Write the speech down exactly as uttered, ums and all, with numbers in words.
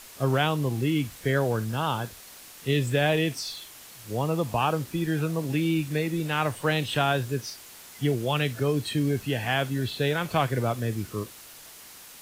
around the league, fair or not, is that it's one of the bottom feeders in the league, maybe not a franchise that's you want to go to if you have your say. And I'm talking about maybe for